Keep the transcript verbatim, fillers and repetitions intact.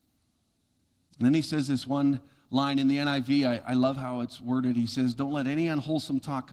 And then he says this one line in the N I V, I, I love how it's worded. He says, don't let any unwholesome talk